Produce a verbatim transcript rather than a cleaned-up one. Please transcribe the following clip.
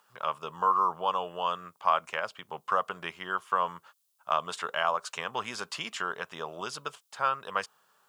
of the Murder one oh one podcast. People prepping to hear from uh, Mister Alex Campbell. He's a teacher at the Elizabethton. Am I